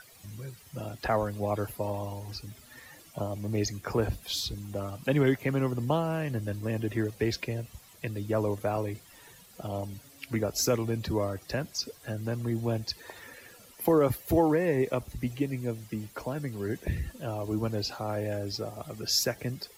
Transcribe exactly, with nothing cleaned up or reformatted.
with uh, towering waterfalls and um, amazing cliffs. And uh, anyway, we came in over the mine and then landed here at base camp in the Yellow Valley. Um, we got settled into our tents, and then we went for a foray up the beginning of the climbing route. Uh, we went as high as uh, the second